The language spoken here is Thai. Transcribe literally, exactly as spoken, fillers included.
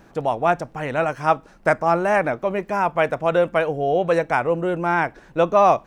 จะบอกว่าจะไปแล้วล่ะครับแต่ตอนแรกเนี่ยก็ไม่กล้าไปแต่พอเดินไปโอ้โหบรรยากาศร่มรื่นมากแล้วก็